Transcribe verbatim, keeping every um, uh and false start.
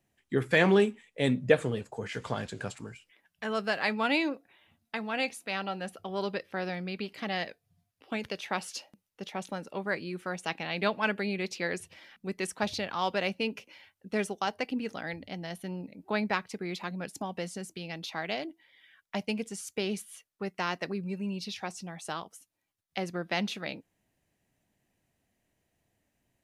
your family, and definitely, of course, your clients and customers. I love that. I want to, I want to expand on this a little bit further and maybe kind of point the trust, the trust lens over at you for a second. I don't want to bring you to tears with this question at all, but I think there's a lot that can be learned in this. And going back to where you're talking about small business being uncharted, I think it's a space with that that we really need to trust in ourselves as we're venturing